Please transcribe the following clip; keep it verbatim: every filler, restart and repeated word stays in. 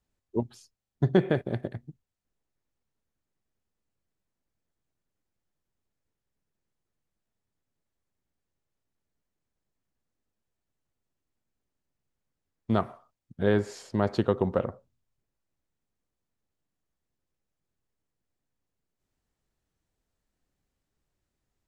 Ups. No, es más chico que un perro.